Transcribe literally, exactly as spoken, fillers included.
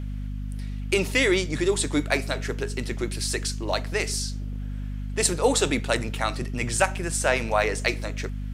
In theory, you could also group eighth note triplets into groups of six like this. This would also be played and counted in exactly the same way as eighth note triplets.